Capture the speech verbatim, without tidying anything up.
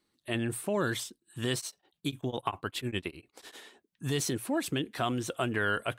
and enforce this equal opportunity. This enforcement comes under a